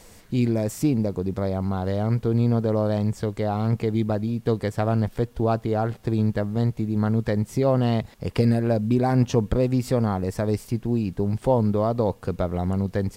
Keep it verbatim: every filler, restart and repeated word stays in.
Il sindaco di Praia Mare, Antonino De Lorenzo, che ha anche ribadito che saranno effettuati altri interventi di manutenzione e che nel bilancio previsionale sarà istituito un fondo ad hoc per la manutenzione